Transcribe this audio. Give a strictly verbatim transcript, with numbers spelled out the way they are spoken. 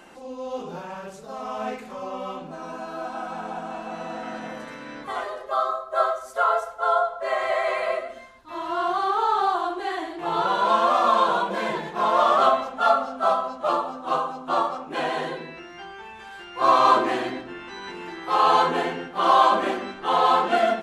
Full as thy command, and both the stars obey. Amen. Amen. Amen. Amen. Amen. Amen.